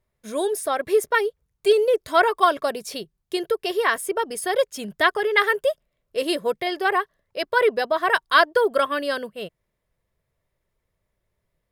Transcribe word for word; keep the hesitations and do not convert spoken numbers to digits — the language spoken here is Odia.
ରୁମ୍ ସର୍ଭିସ୍ ପାଇଁ ତିନି ଥର କଲ୍ କରିଛି, କିନ୍ତୁ କେହି ଆସିବା ବିଷୟରେ ଚିନ୍ତା କରିନାହାନ୍ତି! ଏହି ହୋଟେଲ୍ ଦ୍ୱାରା ଏପରି ବ୍ୟବହାର ଆଦୌ ଗ୍ରହଣୀୟ ନୁହେଁ।